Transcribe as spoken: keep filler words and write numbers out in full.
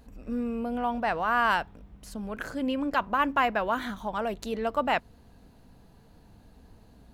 มึงลองแบบว่าสมมติคืนนี้มึงกลับบ้านไปแบบว่าหาของอร่อยกินแล้วก็แบบ